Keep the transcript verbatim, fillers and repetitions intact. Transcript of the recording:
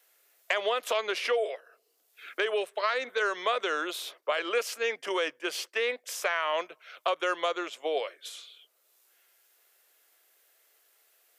And once on the shore, they will find their mothers by listening to a distinct sound of their mother's voice.